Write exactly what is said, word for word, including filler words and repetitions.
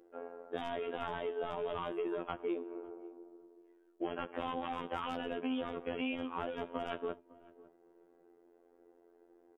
لا إله إلا هو العزيز الحكيم. وذكر الله تعالى نبيه الكريم عليه الصلاة والسلام